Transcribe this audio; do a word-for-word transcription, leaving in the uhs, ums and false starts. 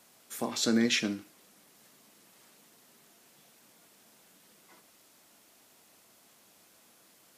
fascination.